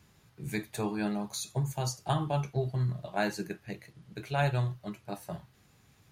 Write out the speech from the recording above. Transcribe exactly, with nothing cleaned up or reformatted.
Victorinox umfasst Armbanduhren, Reisegepäck, Bekleidung und Parfum.